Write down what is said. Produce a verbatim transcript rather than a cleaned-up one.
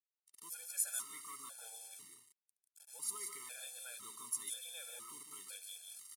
Pozrite sa napríklad na Namíbiu. Vo svojej krajine majú dokonca jediné kultúr pre deti.